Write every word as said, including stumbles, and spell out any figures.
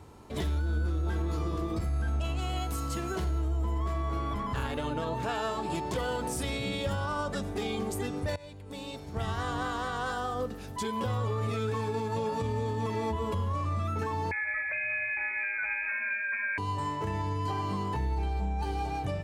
It's true. I don't know how you don't see all the things that make me proud to know you.